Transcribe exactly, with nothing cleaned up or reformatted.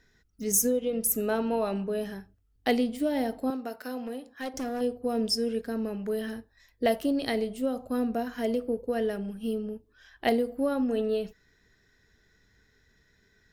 vizuri msimamo wa mbweha. Alijua ya kwamba kamwe hatawahi kuwa mzuri kama mbweha, lakini alijua kwamba halikukuwa la muhimu. Alikuwa mwenye